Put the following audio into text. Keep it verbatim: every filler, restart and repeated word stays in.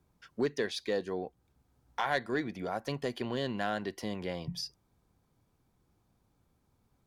with their schedule, I agree with you. I think they can win nine to ten games.